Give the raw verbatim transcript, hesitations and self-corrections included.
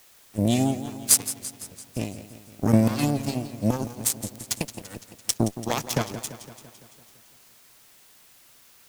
new reminding Moses in particular to watch out